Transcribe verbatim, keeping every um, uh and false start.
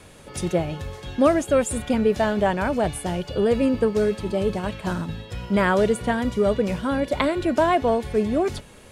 today. More resources can be found on our website, living the word today dot com. Now it is time to open your heart and your Bible for your